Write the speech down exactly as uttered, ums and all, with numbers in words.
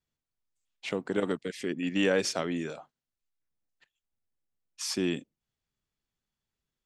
Yo creo que preferiría esa vida. Sí,